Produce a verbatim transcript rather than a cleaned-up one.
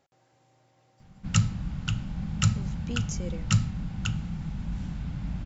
в питере